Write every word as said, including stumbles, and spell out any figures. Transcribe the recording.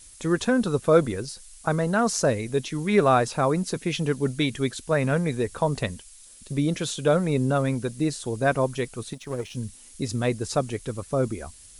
To return to the phobias, I may now say that you realize how insufficient it would be to explain only their content, to be interested only in knowing that this or that object or situation is made the subject of a phobia.